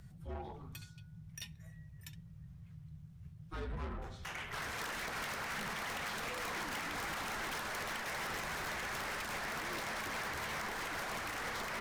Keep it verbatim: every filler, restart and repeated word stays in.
Falls. Thank you very much.